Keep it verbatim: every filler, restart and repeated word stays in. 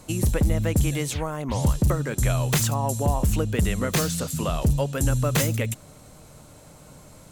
but never get his rhyme on. Vertigo, tall wall, flip it and reverse the flow. Open up a bank account.